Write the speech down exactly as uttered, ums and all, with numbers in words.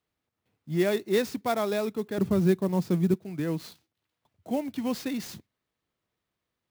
E é esse paralelo que eu quero fazer com a nossa vida com Deus. Como que você